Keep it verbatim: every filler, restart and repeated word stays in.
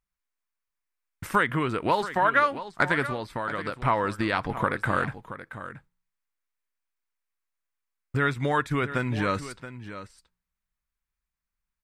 Frig, who is it? Wells Frig, Fargo? It? Wells Fargo? I think it's Wells Fargo that Wells powers Fargo the Apple powers credit card. Apple credit card. There's more to it, than, more just... to it than just